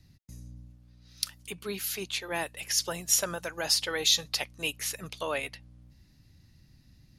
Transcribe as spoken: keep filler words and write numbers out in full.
A brief featurette explains some of the restoration techniques employed.